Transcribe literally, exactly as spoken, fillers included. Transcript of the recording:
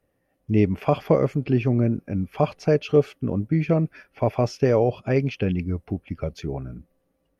Neben Fachveröffentlichungen in Fachzeitschriften und Büchern verfasste er auch eigenständige Publikationen.